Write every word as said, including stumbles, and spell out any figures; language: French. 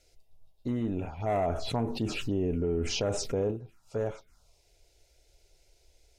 Il a sanctifié le chastel, faire